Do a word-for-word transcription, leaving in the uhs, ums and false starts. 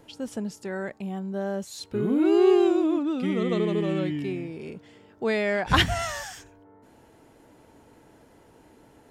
The sinister and the spooky, where